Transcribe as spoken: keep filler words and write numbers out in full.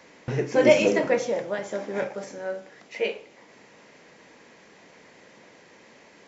So that is the question. What's your favourite personal trait?